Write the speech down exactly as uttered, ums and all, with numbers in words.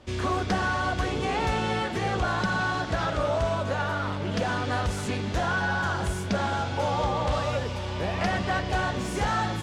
Куда бы ни вела дорога, я навсегда с тобой. Это как взять